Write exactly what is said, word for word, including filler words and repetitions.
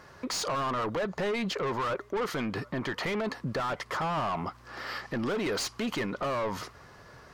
Links are on our webpage over at orphaned entertainment dot com. And Lydia, speaking of